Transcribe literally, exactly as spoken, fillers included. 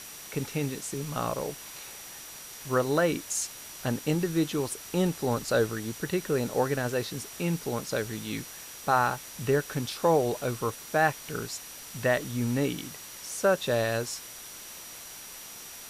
contingency model relates an individual's influence over you, particularly an organization's influence over you, by their control over factors that you need, such as